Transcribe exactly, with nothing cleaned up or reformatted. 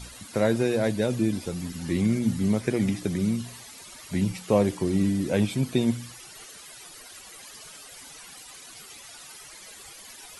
traz a, a ideia dele, sabe? Bem, bem materialista, bem, bem histórico. E a gente não tem